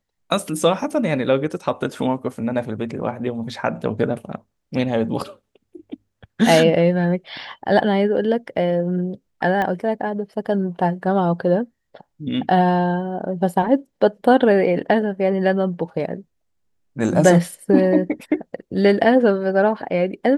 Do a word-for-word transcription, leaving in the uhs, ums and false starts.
اصل صراحة يعني لو جيت اتحطيت في موقف ان انا في البيت لوحدي ومفيش حد وكده، فمين هيطبخ؟ ايوه ايوه فاهمك. لا انا عايزه اقول لك، انا قلت لك قاعده في سكن بتاع الجامعه وكده. مم. آه فساعات بضطر للاسف يعني ان انا اطبخ يعني. للاسف. بس آه، للاسف بصراحه يعني انا